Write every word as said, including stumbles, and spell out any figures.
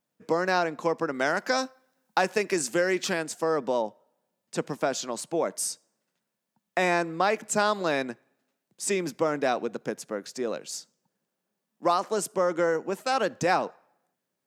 burnout in corporate America, I think is very transferable to professional sports. And Mike Tomlin seems burned out with the Pittsburgh Steelers. Roethlisberger, without a doubt,